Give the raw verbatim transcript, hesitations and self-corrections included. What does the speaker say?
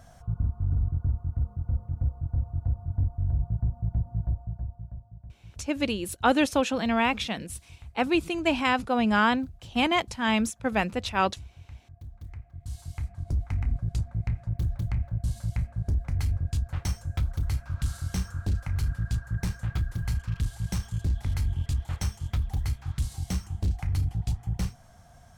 Activities, other social interactions, everything they have going on can at times prevent the child.